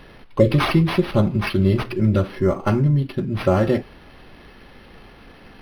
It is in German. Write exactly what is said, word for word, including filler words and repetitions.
Gottesdienste fanden zunächst im dafür angemieteten Saal der